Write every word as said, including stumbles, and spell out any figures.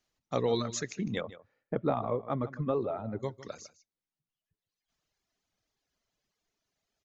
ar ôl amser cinio, heblaw am y cymylau yn y gogledd.